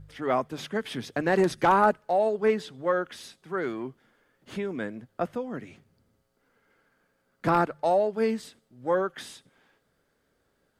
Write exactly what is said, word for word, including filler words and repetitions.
throughout the Scriptures, and that is God always works through human authority. God always works